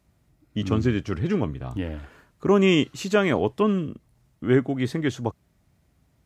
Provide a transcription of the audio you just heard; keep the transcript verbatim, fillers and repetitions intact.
이 전세 대출을 해준 겁니다. 예. 그러니 시장에 어떤 왜곡이 생길 수밖에